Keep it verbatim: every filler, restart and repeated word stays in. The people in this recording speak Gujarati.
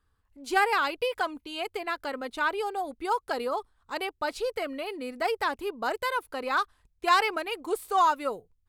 જ્યારે આઈ.ટી. કંપનીએ તેના કર્મચારીઓનો ઉપયોગ કર્યો અને પછી તેમને નિર્દયતાથી બરતરફ કર્યા ત્યારે મને ગુસ્સો આવ્યો.